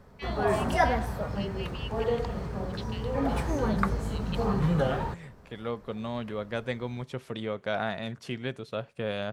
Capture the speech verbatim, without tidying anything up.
진짜 맛있어. 엄청 맛있어. Qué loco, no, yo acá tengo mucho frío acá en Chile, tú sabes que